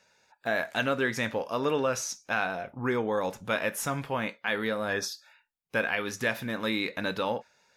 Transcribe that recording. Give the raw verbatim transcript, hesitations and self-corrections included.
Uh, another example, a little less uh, real world, but at some point I realized that I was definitely an adult.